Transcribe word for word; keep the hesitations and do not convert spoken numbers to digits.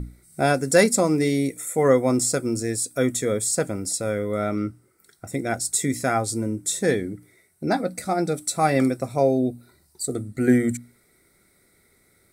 Uh, the date on the four oh one sevens is oh two oh seven, so um, I think that's two thousand two, and that would kind of tie in with the whole sort of blue